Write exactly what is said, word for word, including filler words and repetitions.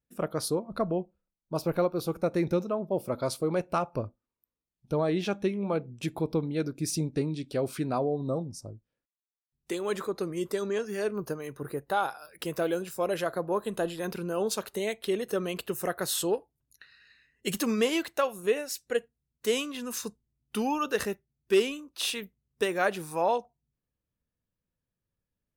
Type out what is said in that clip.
fracassou, acabou. Mas para aquela pessoa que tá tentando, não, pô, o fracasso foi uma etapa. Então aí já tem uma dicotomia do que se entende que é o final ou não, sabe? Tem uma dicotomia e tem um meio termo também, porque tá, quem tá olhando de fora já acabou, quem tá de dentro não, só que tem aquele também que tu fracassou e que tu meio que talvez pretende no futuro, de repente, pegar de volta.